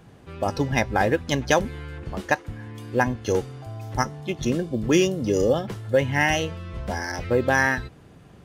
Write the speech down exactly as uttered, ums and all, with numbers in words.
và thu hẹp lại rất nhanh chóng bằng cách lăn chuột hoặc di chuyển đến vùng biên giữa V hai và V ba